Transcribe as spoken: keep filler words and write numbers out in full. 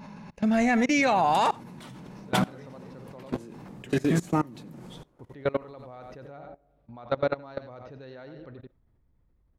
ทำไมอ่ะไม่ดีหรอകുട്ടികളോടുള്ള ബാധ്യത മതപരമായ ബാധ്യതയായി പഠിപ്പിക്കും